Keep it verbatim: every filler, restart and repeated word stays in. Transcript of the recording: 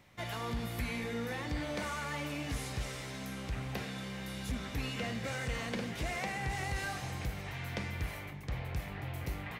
On fear and lies, to beat and burn and kill.